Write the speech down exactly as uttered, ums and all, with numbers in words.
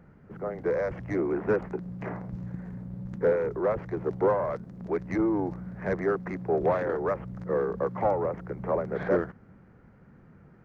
I was going to ask you is this, that uh, Rusk is abroad. Would you have your people wire Rusk or, or call Rusk and tell him that sure. that